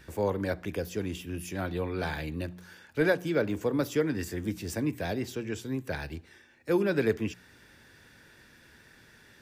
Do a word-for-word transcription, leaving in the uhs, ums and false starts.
forme e applicazioni istituzionali online relative all'informazione dei servizi sanitari e sociosanitari è una delle principali